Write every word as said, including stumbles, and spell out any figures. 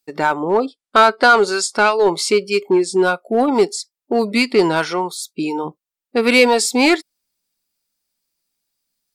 домой, а там за столом сидит незнакомец, убитый ножом в спину. Время смерти